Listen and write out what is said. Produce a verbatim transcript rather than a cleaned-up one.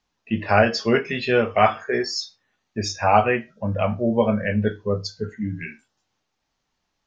Die teils rötliche Rhachis ist haarig und am oberen Ende kurz geflügelt.